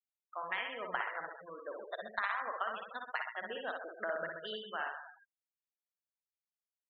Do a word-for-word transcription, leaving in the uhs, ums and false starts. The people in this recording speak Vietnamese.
Còn nếu như bạn là một người đủ tỉnh táo và có nhận thức, bạn sẽ biết là cuộc đời bình yên và